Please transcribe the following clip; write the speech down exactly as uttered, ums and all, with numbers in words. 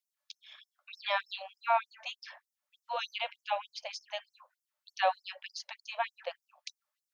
Punya munduagatik, gogoa ere protagonista izaten du, eta hauen perspektiba egiten du.